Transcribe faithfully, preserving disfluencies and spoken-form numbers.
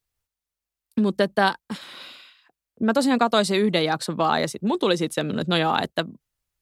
Mutta että mä tosiaan katsoin sen yhden jakson vaan ja sitten mun tuli sitten semmoinen, että no joo, että